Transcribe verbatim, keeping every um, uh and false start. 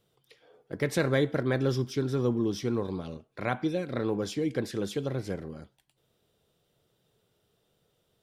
Aquest servei permet les opcions de devolució normal, ràpida, renovació i cancel·lació de reserva.